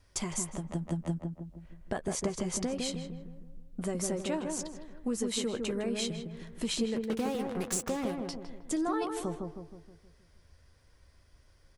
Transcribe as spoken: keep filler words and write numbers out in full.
test them, them, them, them, them. But this detestation, though so just, was of short duration, for she looked again and exclaimed, "Delightful!"